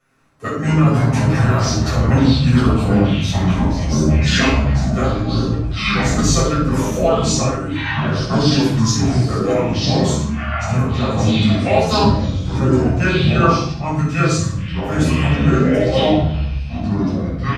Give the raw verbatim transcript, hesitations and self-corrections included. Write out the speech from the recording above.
Let me not have to pass many years on these shot that word as the subject of foresight as early of this thing that God was lost. I'm going to author, we're going to get here on the guest, based on the author.